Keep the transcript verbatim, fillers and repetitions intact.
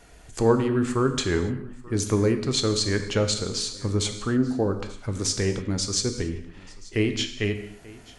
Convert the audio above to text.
Authority referred to is the late Associate Justice of the Supreme Court of the State of Mississippi, H.